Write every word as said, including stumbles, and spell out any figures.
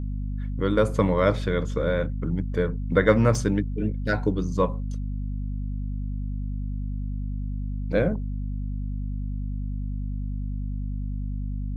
بيقول لي لسه ما غيرش غير سؤال في الميد تيرم، ده جاب نفس الميد تيرم بتاعكم بالظبط. ايه؟